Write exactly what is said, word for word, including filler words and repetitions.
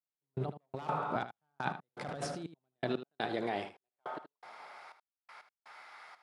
ต้องรองรับ capacity ลักษณะยังไง